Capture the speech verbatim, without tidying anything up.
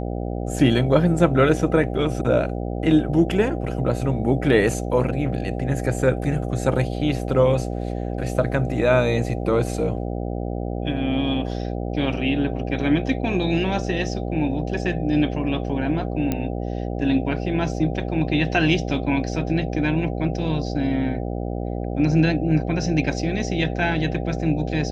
Sí, lenguaje ensamblador es otra cosa. El bucle, por ejemplo, hacer un bucle es horrible. Tienes que hacer, tienes que usar registros, restar cantidades y todo eso. Eh, qué horrible, porque realmente cuando uno hace eso como bucles en en el pro- los programas como de lenguaje más simple, como que ya está listo, como que solo tienes que dar unos cuantos, eh, unas, unas cuantas indicaciones y ya está, ya te puedes en bucle